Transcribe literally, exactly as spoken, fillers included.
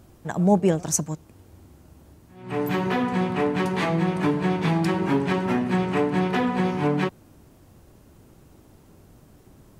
mobil tersebut.